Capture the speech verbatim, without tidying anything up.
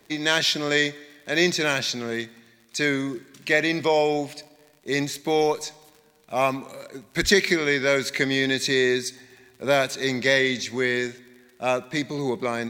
nationally and internationally to get involved in sport, um, particularly those communities that engage with uh, people who are blind.